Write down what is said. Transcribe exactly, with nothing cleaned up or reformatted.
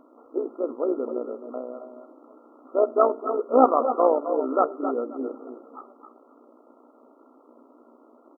He said, wait a minute, man. Said, don't you ever call me lucky again.